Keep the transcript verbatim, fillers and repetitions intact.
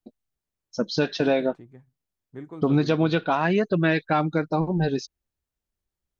सबसे अच्छा रहेगा। ठीक है, बिल्कुल सर तुमने जब बिल्कुल। मुझे कहा ही है तो मैं एक काम करता हूँ, मैं